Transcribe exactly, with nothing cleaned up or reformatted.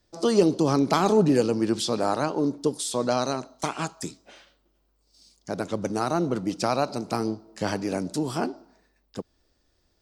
Itu yang Tuhan taruh di dalam hidup saudara untuk saudara taati. Karena kebenaran berbicara tentang kehadiran Tuhan.